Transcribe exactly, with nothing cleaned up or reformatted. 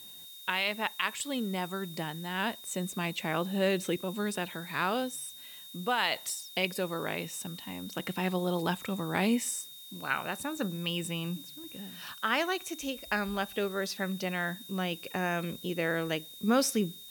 I have actually never done that since my childhood sleepovers at her house, but eggs over rice sometimes. Like if I have a little leftover rice. Wow, that sounds amazing. It's really good. I like to take um, leftovers from dinner, like um, either like mostly